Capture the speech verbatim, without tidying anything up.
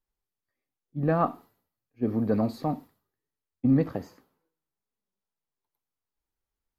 Il a, je vous le donne en cent, une maîtresse.